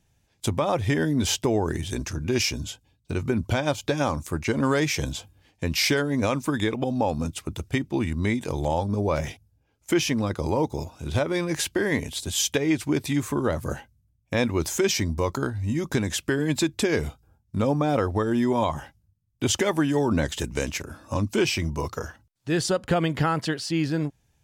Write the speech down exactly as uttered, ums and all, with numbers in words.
It's about hearing the stories and traditions that have been passed down for generations and sharing unforgettable moments with the people you meet along the way. Fishing like a local is having an experience that stays with you forever. And with Fishing Booker, you can experience it too, no matter where you are. Discover your next adventure on Fishing Booker. This upcoming concert season,